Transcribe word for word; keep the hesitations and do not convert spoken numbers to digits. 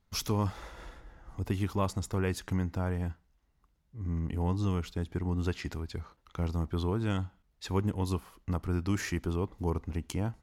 что вы такие классно оставляете комментарии и отзывы, что я теперь буду зачитывать их в каждом эпизоде. Сегодня отзыв на предыдущий эпизод «Город на реке».